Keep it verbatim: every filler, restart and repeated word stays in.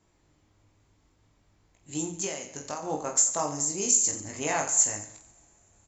виндяй до того как стал известен реакция